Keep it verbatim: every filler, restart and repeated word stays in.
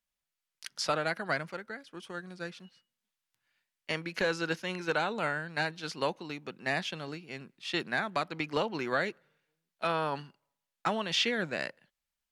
so that I can write them for the grassroots organizations. And because of the things that I learned, not just locally, but nationally, and shit now about to be globally, right? Um, I want to share that.